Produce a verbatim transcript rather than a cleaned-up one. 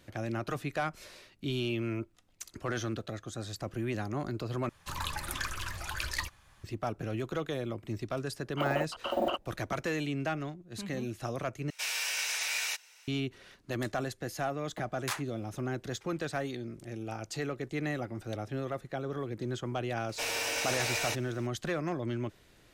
la cadena trófica y por eso, entre otras cosas, está prohibida, ¿no? Entonces, bueno, principal, pero yo creo que lo principal de este tema es, porque aparte del lindano, es que uh-huh. el zadorra tiene y de metales pesados que ha aparecido en la zona de Tres Puentes. Hay en la H lo que tiene, la Confederación Hidrográfica del Ebro lo que tiene son varias varias estaciones de muestreo, ¿no? Lo mismo